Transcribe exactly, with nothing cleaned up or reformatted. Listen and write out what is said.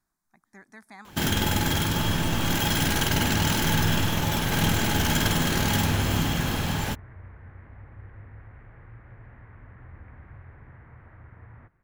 like their their family.